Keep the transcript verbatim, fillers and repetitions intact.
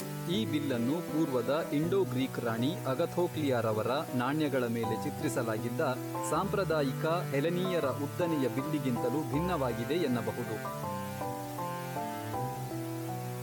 ಈ ಬಿಲ್ಲನ್ನು ಪೂರ್ವದ ಇಂಡೋ-ಗ್ರೀಕ್ ರಾಣಿ ಅಗಥೋಕ್ಲಿಯಾರವರ ನಾಣ್ಯಗಳ ಮೇಲೆ ಚಿತ್ರಿಸಲಾಗಿದ್ದ ಸಾಂಪ್ರದಾಯಿಕ ಹೆಲೆನೀಯರ ಉದ್ದನೆಯ ಬಿಲ್ಲಿಗಿಂತಲೂ ಭಿನ್ನವಾಗಿದೆ ಎನ್ನಬಹುದು.